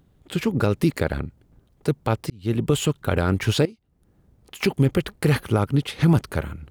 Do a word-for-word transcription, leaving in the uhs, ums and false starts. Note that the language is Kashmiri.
ژٕ چھکھ غلطی کران تہٕ پتہٕ ییٚلہ بہٕ سۄ کڑان چھُسے ژٕ چھکھ مےٚ پیٹھ کرٛیکھ لاگنٕچ ہمت کران۔